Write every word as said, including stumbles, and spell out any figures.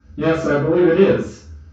Yes, I believe it is.